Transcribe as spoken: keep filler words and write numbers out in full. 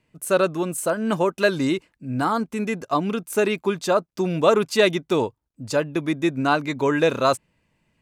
ಅಮೃತ್ಸರದ್ ಒಂದ್ ಸಣ್ಣ್ ಹೋಟ್ಲಲ್ಲಿ ನಾನ್ ತಿಂದಿದ್ ಅಮೃತ್ಸರೀ ಕುಲ್ಚಾ ತುಂಬಾ ರುಚ್ಯಾಗಿತ್ತು, ಜಡ್ಡ್ ಬಿದ್ದಿದ್ ನಾಲ್ಗೆಗೊಳ್ಳೆ ರಸ.